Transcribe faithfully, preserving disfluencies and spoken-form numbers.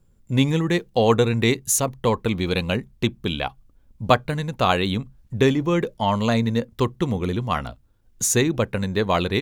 നിങ്ങളുടെ ഓഡറിൻ്റെ സബ്ടോട്ടൽ വിവരങ്ങൾ ടിപ്പില്ല, ബട്ടണിന് താഴെയും ഡെലിവേഡ് ഓൺലൈനിന് തൊട്ടുമുകളിലുമാണ്, സേവ് ബട്ടണിൻ്റെ വളരെ